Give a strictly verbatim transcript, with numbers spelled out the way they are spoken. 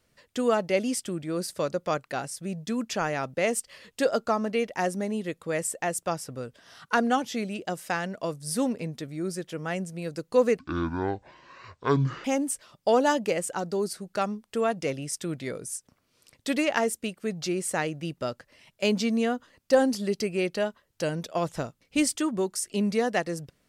to our Delhi studios for the podcast. We do try our best to accommodate as many requests as possible. I'm not really a fan of Zoom interviews. It reminds me of the COVID era. And hence, all our guests are those who come to our Delhi studios. Today, I speak with J. Sai Deepak, engineer turned litigator turned author. His two books, India That Is